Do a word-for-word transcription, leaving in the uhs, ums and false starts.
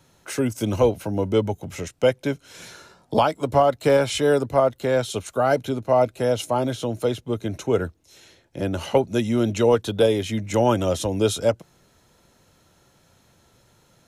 truth and hope from a biblical perspective. Like the podcast, share the podcast, subscribe to the podcast, find us on Facebook and Twitter, and hope that you enjoy today as you join us on this episode.